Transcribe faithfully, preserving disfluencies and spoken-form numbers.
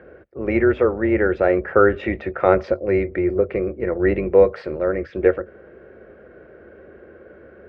leaders or readers, I encourage you to constantly be looking, you know, reading books and learning some different